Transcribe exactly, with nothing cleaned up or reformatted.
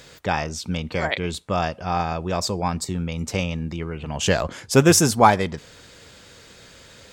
guys, main characters, right. but uh, we also want to maintain the original show. So this is why they did.